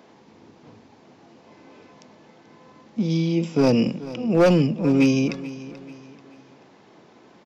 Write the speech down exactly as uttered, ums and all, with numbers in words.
Even when we